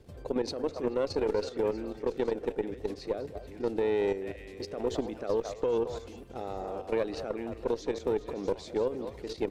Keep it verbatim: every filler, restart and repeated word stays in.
Comenzamos con una celebración propiamente penitencial, donde estamos invitados todos a realizar un proceso de conversión que siempre